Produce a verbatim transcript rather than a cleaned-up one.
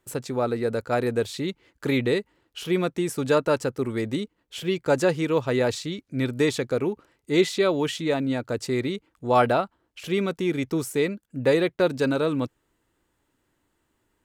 ಸಚಿವಾಲಯದ ಕಾರ್ಯದರ್ಶಿ, ಕ್ರೀಡೆ, ಶ್ರೀಮತಿ ಸುಜಾತಾ ಚತುರ್ವೇದಿ, ಶ್ರೀ ಕಜಹಿರೊ ಹಯಾಶಿ, ನಿರ್ದೇಶಕರು, ಏಷ್ಯಾ ಓಷಿಯಾನಿಯಾ ಕಛೇರಿ, ವಾಡಾ, ಶ್ರೀಮತಿ ರಿತು ಸೇನ್, ಡೈರೆಕ್ಟರ್ ಜನರಲ್ ಮತ್ತು